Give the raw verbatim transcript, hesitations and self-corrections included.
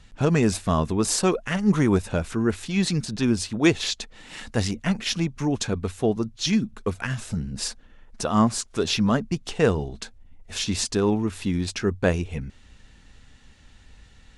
Homir's father was so angry with her for refusing to do as he wished that he actually brought her before the Duke of Athens to ask that she might be killed if she still refused to obey him.